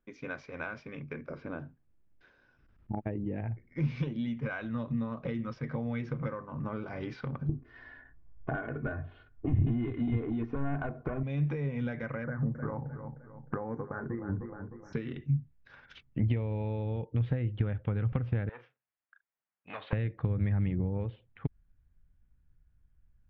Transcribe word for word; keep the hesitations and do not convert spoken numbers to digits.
y sin hacer nada, sin intentar hacer nada. Ah, ya. Literal, no, no, ey, no sé cómo hizo, pero no, no la hizo, man. La verdad. Y, y, y eso actualmente en la carrera es un flow, flow total. Sí. Yo, no sé, yo después de los parciales, no sé, con mis amigos